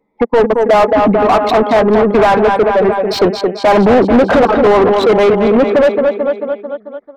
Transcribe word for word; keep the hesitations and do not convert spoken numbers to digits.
tek olması lazım. Bizim akşam kendimize güvenmek için. Yani bu ne kadar doğru bir şey değil. Ne kadar